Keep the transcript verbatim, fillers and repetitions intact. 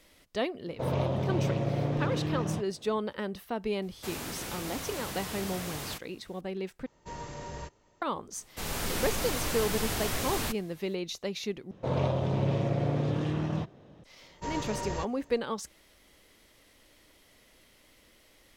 don't live in the country. Parish councillors John and Fabienne Hughes are letting out their home on Well Street while they live in France. The residents feel that if they can't be in the village, they should... An interesting one. We've been asking